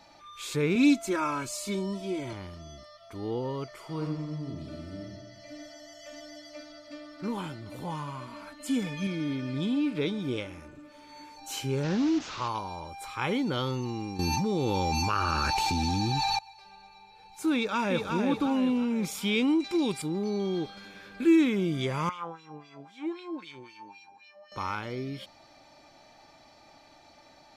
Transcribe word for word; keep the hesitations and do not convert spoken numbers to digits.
谁家新燕啄春泥？乱花渐欲迷人眼，浅草才能没马蹄。最爱湖东行不足，绿杨阴里白。